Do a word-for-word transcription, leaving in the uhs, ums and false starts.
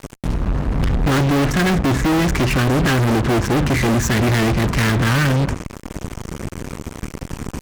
یاد گرفتن از بسیاری از کشورها در حال توسعه که خیلی سریع حرکت کردند